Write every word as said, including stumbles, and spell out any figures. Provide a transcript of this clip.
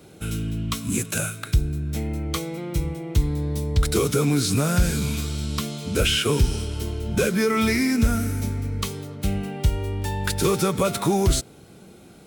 не так. Кто-то, мы знаем, дошел до Берлина, кто-то под курс